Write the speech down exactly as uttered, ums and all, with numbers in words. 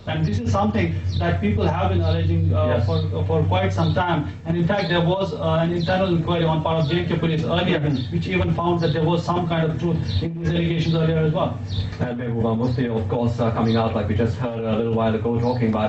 And this is something that people have been alleging uh, yes. for for quite some time. And in fact, there was uh, an internal inquiry on part of J and K police earlier, mm-hmm. which even found that there was some kind of truth in these allegations earlier as well. And Mehbooba Mufti, of course, uh, coming out like we just heard a little while ago, talking about